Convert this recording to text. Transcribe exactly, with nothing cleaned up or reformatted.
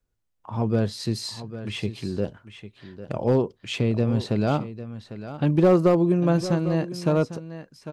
habersiz bir şekilde. Ya o şeyde mesela hani biraz daha bugün ben seninle Serhat